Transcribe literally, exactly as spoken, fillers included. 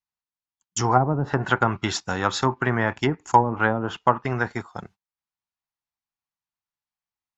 Jugava de centrecampista i el seu primer equip fou el Real Sporting de Gijón.